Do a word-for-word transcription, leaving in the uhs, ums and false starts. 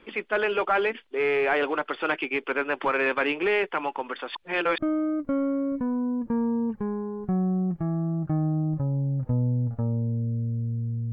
se instalen locales. Eh, hay algunas personas que, que pretenden poder elevar inglés, estamos en conversaciones.